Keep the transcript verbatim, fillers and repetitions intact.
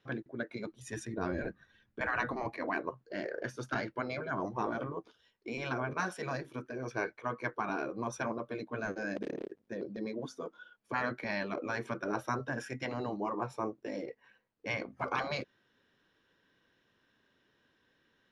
película que yo quisiese ir a ver, pero era como que, bueno, eh, esto está disponible, vamos a verlo. Y la verdad sí lo disfruté, o sea, creo que para no ser una película de, de, de, de mi gusto, fue algo que lo, lo disfruté bastante. Sí tiene un humor bastante... Eh, a mí